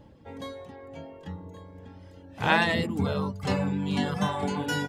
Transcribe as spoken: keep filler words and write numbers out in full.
I'd welcome you home.